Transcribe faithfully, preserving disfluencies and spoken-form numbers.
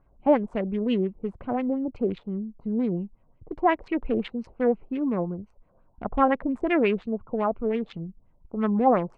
hence I believe his kind invitation to me to tax your patience for a few moments upon a consideration of cooperation from a moral